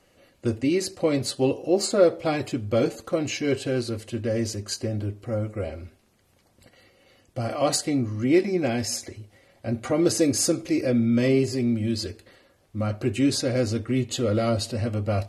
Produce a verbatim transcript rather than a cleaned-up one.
that these points will also apply to both concertos of today's extended program. By asking really nicely and promising simply amazing music, my producer has agreed to allow us to have about